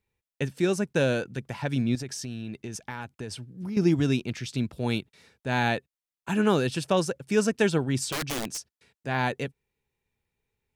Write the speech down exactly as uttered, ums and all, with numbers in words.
it feels like the like the heavy music scene is at this really, really interesting point that, I don't know, it just feels, it feels like there's a resurgence that it